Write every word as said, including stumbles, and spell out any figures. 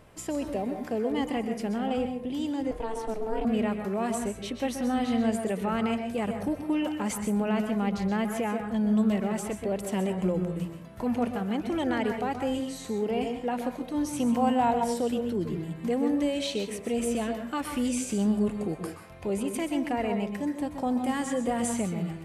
Să uităm că lumea tradițională e plină de transformări miraculoase și personaje năzdrăvane, iar cucul a stimulat imaginația în numeroase părți ale globului. Comportamentul înaripatei sure l-a făcut un simbol al solitudinii, de unde și expresia a fi singur cuc. Poziția din care ne cântă contează de asemenea.